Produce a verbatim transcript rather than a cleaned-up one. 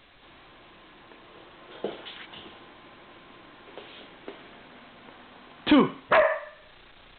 Two.